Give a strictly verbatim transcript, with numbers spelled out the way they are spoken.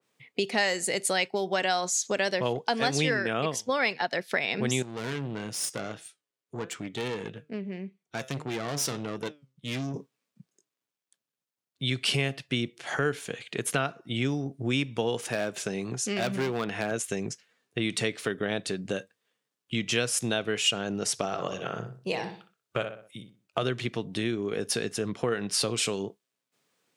Because it's like, well, what else? What other? Well, unless you're know, exploring other frames. When you learn this stuff, which we did, mm-hmm. I think we also know that you you can't be perfect. It's not you. We both have things. Mm-hmm. Everyone has things that you take for granted that you just never shine the spotlight on. Yeah. But other people do. It's it's an important social